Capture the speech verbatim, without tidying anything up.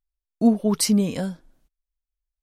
Urutineret.